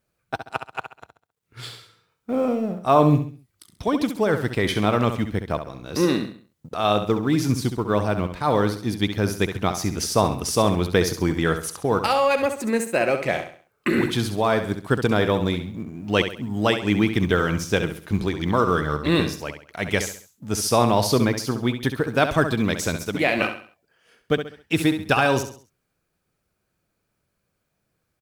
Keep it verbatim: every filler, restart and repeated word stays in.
um, point of clarification, I don't know if you picked up on this. Mm. Uh, the reason Supergirl had no powers is because they could not see the sun. The sun was basically the Earth's core. Oh, I must have missed that. Okay. Which is why the kryptonite only, like, lightly weakened her instead of completely murdering her. Because, mm. like, I guess the sun also makes her weak to... That part didn't make sense to me. Yeah, no. But if it dials